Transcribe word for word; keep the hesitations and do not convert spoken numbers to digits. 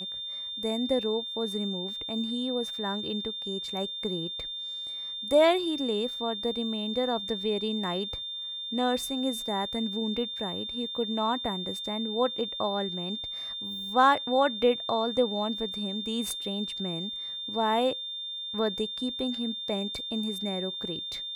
Then the rope was removed and he was flung into cage-like crate. There he lay for the remainder of the weary night, nursing his wrath and wounded pride. He could not understand what it all meant. What, what did all they want with him, these strange men? Why were they keeping him pent in his narrow crate?